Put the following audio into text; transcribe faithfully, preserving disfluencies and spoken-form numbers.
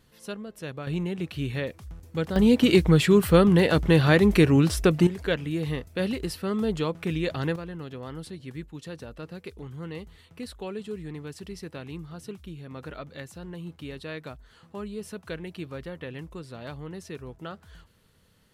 सरमद सहबाही ने लिखी है। बरतानिया की एक मशहूर फर्म ने अपने हायरिंग के रूल्स तब्दील कर लिए हैं। पहले इस फर्म में जॉब के लिए आने वाले नौजवानों से ये भी पूछा जाता था कि उन्होंने किस कॉलेज और यूनिवर्सिटी से तालीम हासिल की है, मगर अब ऐसा नहीं किया जाएगा और ये सब करने की वजह टैलेंट को ज़ाया होने से रोकना